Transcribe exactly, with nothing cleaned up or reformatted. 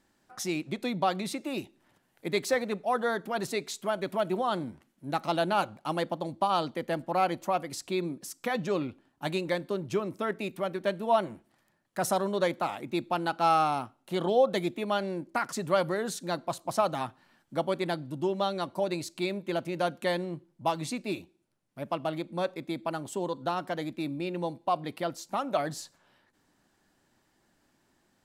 Dito'y Baguio City. Iti Executive Order twenty-six twenty twenty-one, nakalanad ang may patungpal ti Temporary Traffic Scheme Schedule aging ganton June thirtieth twenty twenty-one. Kasarunod ay ta, iti panakakiro dagiti man taxi drivers ngagpaspasada gapo iti nagdudumang nga coding scheme ti Latinidad ken Baguio City. May palpalgipmet iti panangsurot da kadagiti minimum public health standards